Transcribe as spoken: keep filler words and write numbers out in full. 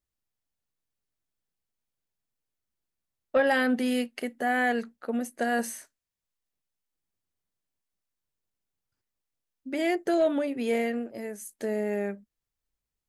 Hola Andy, ¿qué tal? ¿Cómo estás? Bien, todo muy bien. Este,